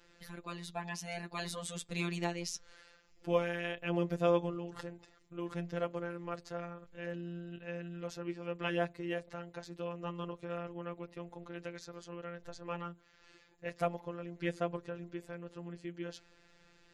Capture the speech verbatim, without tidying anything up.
Fijar cuáles van a ser, cuáles son sus prioridades. Pues hemos empezado con lo urgente. Lo urgente era poner en marcha el, el, los servicios de playas que ya están casi todos andando. Nos queda alguna cuestión concreta que se resolverá en esta semana. Estamos con la limpieza porque la limpieza en nuestro municipio es